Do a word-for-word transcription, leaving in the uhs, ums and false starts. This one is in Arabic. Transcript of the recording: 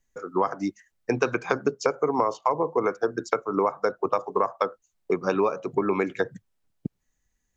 لوحدي، أنت بتحب تسافر مع أصحابك والّا تحب تسافر لوحدك وتاخد راحتك ويبقى الوقت كله ملكك؟